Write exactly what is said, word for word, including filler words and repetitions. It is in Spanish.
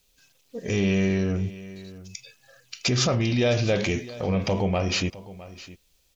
Eh, ¿Qué familia es la que, una un poco más difícil?